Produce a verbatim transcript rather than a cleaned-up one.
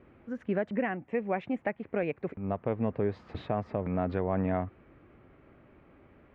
uzyskiwać granty właśnie z takich projektów. Na pewno to jest szansa na działania